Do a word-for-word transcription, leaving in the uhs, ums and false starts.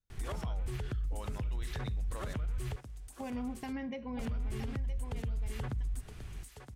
o, o no tuviste ningún problema? Bueno, justamente con el, justamente con el localista.